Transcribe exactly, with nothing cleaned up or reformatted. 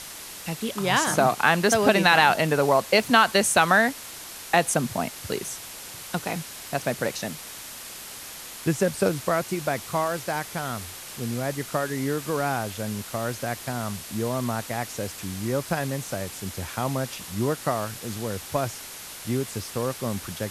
That'd be awesome. Yeah. So I'm just that putting that fun. out into the world. If not this summer, at some point, please. Okay. That's my prediction. This episode is brought to you by Cars dot com. When you add your car to your garage on Cars dot com, you'll unlock access to real-time insights into how much your car is worth. Plus, view its historical and projected